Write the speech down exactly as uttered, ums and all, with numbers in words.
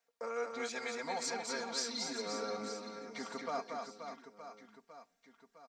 Euh, deuxième élément, c'est vrai aussi, euh, quelque part, quelque part, quelque part, quelque part, quelque part.